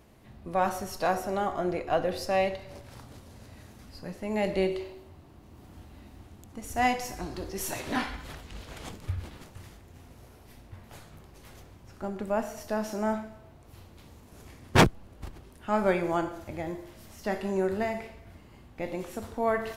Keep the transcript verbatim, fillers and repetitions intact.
Vasisthasana on the other side. So I think I did this side, so I'll do this side now. So come to Vasisthasana. However you want, again, stacking your leg, getting support.